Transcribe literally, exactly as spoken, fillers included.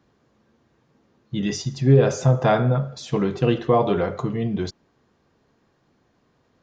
Il est situé à Sainte-Anne, sur le territoire de la commune de Sainte-Anne.